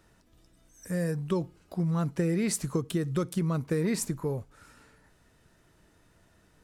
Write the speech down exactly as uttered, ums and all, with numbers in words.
ε, ντοκουμαντερίστικο και ντοκιμαντερίστικο